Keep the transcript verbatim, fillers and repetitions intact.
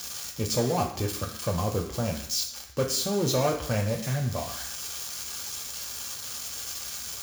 It's a lot different from other planets, but so is our planet Anbar.